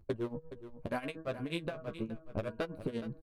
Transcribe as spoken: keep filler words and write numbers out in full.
ਰਾਣੀ ਪਦਮਨੀ ਦਾ ਪਤੀ ਰਤਨ ਸੇਨ